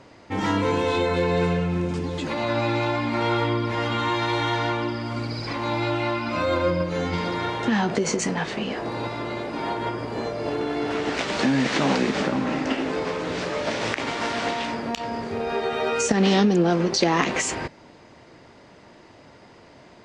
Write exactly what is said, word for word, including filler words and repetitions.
I hope this is enough for you. Don't leave, don't leave. Sonny, I'm in love with Jax.